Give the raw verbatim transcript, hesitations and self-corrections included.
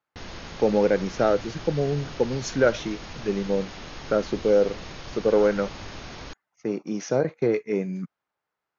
como granizado. Entonces es como un, como un slushy de limón. Está súper, súper bueno. Sí, y sabes que en